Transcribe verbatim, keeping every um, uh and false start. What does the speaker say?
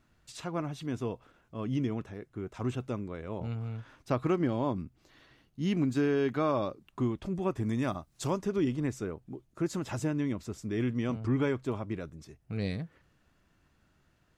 차관을 하시면서 어, 이 내용을 다, 그 다루셨던 거예요. 음. 자, 그러면 이 문제가 그 통보가 됐느냐? 저한테도 얘기는 했어요. 뭐 그렇지만 자세한 내용이 없었습니다. 예를 들면 음. 불가역적 합의라든지. 네.